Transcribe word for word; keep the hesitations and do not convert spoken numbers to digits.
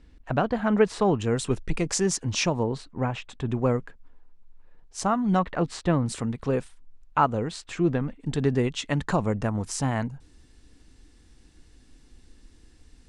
About a hundred soldiers with pickaxes and shovels rushed to the work. Some knocked out stones from the cliff, others threw them into the ditch and covered them with sand.